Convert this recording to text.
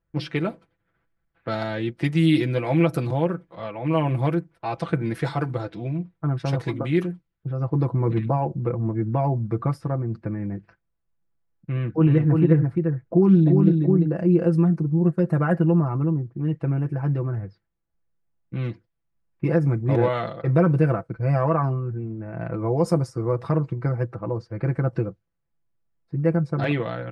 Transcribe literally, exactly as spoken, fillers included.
مشكلة، فيبتدي ان العملة تنهار. العملة لو انهارت اعتقد ان في حرب هتقوم انا مش عايز بشكل اخدك كبير. مش عايز اخدك هم بيطبعوا ب... هم بيطبعوا بكثره من الثمانينات. امم كل اللي احنا فيه ده كل ده كل اللي كل اللي كل اي ازمه انت بتمر فيها تبعات اللي هم عملوها من من الثمانينات لحد يومنا هذا. امم في ازمه كبيره. هو البلد بتغرق على فكره، هي عباره عن غواصه بس اتخربت من كذا حته، خلاص هي كده كده بتغرق. تديها كام سنه بقى. ايوه